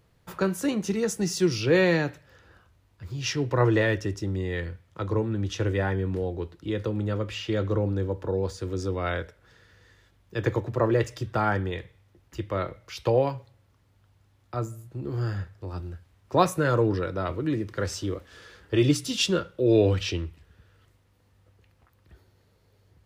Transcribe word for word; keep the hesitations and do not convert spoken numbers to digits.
В конце интересный сюжет. Они еще управлять этими огромными червями могут. И это у меня вообще огромные вопросы вызывает. Это как управлять китами. Типа, что? А... Ладно. Классное оружие, да, выглядит красиво. Реалистично очень.